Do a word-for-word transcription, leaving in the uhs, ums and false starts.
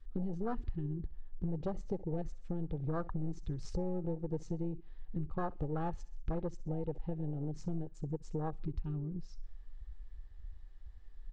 On his left hand, the majestic west front of York Minster soared over the city and caught the last brightest light of heaven on the summits of its lofty towers.